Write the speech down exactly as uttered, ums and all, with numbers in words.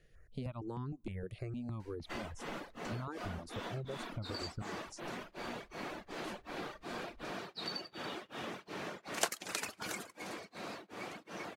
He had a long beard hanging over his breast, and eyebrows that almost covered his eyes.